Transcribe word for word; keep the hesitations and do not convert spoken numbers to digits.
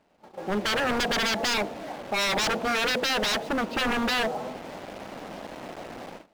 ఉంటారు. ఉన్న తర్వాత వారికి ఏదైతే వ్యాక్సిన్ ఇచ్చే ముందో